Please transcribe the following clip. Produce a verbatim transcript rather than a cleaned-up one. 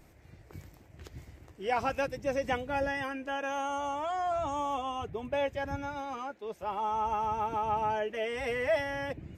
यह दत जैसे जंगल अंदर दुम्बे चरण तुसाड़े